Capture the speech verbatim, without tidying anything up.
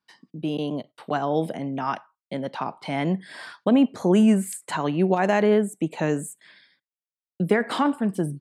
being twelve and not in the top ten. Let me please tell you why that is, because their conference is